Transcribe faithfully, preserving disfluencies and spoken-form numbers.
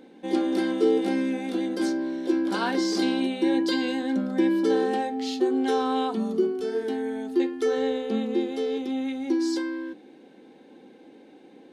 I see a dim reflection of a perfect place.